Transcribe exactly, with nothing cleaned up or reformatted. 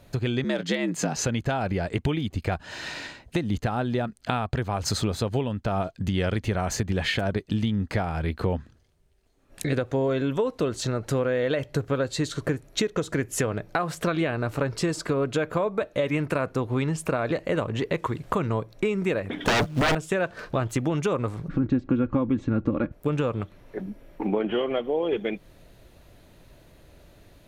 che l'emergenza sanitaria e politica dell'Italia ha prevalso sulla sua volontà di ritirarsi e di lasciare l'incarico. E dopo il voto, il senatore eletto per la circoscrizione australiana Francesco Jacob è rientrato qui in Australia ed oggi è qui con noi in diretta. Buonasera, anzi buongiorno Francesco Jacob, il senatore. Buongiorno. Buongiorno a voi e ben